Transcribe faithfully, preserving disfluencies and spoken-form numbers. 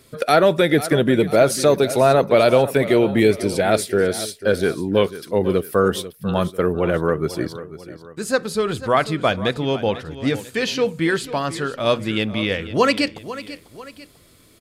I don't think it's going to be the best Celtics lineup, but I don't think it will be as disastrous as it looked over the first month or whatever of the season. This episode is brought to you by Michelob Ultra, the official beer sponsor of the N B A. Want to get, want to get, want to get.